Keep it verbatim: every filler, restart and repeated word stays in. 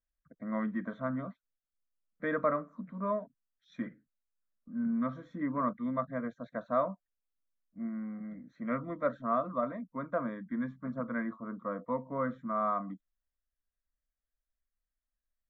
que tengo veintitrés años, pero para un futuro, sí. No sé si, bueno, tú imagínate que estás casado. Mm, si no es muy personal, ¿vale? Cuéntame, ¿tienes pensado tener hijos dentro de poco? ¿Es una ambición?